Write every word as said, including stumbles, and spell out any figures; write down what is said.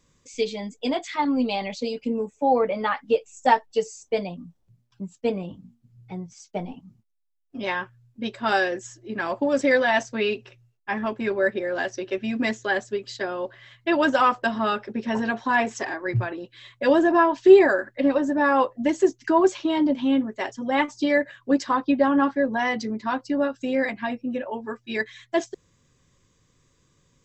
decisions in a timely manner so you can move forward and not get stuck just spinning and spinning and spinning. Yeah, because, you know, who was here last week? I hope you were here last week. If you missed last week's show, it was off the hook because it applies to everybody. It was about fear, and it was about, this is goes hand in hand with that. So last year, we talked you down off your ledge, and we talked to you about fear and how you can get over fear. That's the